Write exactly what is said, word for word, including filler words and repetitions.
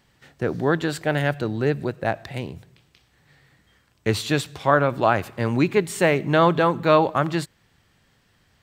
that we're just going to have to live with that pain. It's just part of life. And we could say, no, don't go. I'm just